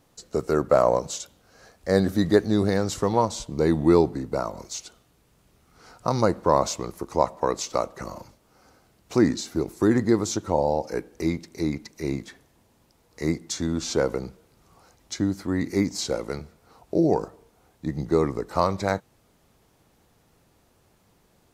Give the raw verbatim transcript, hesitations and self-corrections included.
that they're balanced. And if you get new hands from us, they will be balanced. I'm Mike Brossman for clock parts dot com. Please feel free to give us a call at eight eight eight, eight two seven, two three eight seven, or you can go to the contact